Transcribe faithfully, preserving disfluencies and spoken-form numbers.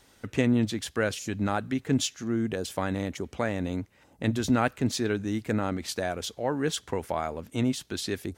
Opinions expressed should not be construed as financial planning and does not consider the economic status or risk profile of any specific